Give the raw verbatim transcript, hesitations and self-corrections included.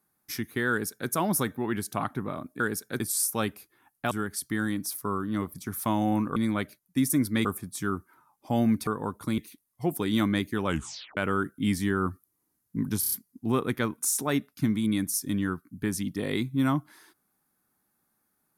should care is it's almost like what we just talked about. It's just like your experience for, you know, if it's your phone or anything like these things make, or if it's your home to, or clean, hopefully, you know, make your life better, easier, just like a slight convenience in your busy day, you know?